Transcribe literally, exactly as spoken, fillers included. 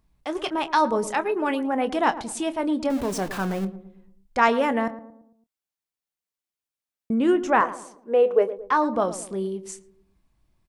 I look at my elbows every morning when I get up to see if any dimples are coming. Diana. New dress made with elbow sleeves.